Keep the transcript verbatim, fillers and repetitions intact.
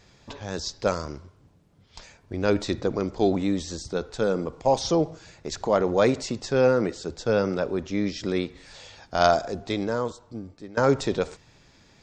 has done. We noted that when Paul uses the term apostle, it's quite a weighty term. It's a term that would usually uh, denote, denoted a